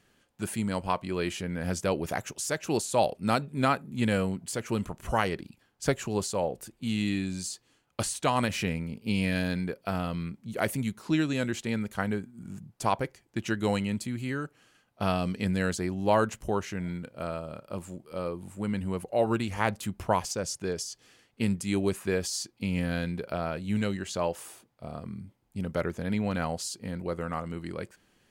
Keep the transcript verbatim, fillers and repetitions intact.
the female population has dealt with actual sexual assault, not, not, you know, sexual impropriety. Sexual assault is astonishing. And um, I think you clearly understand the kind of topic that you're going into here. Um, and there's a large portion uh, of, of women who have already had to process this and deal with this. And uh, you know yourself, um, you know, better than anyone else, and whether or not a movie like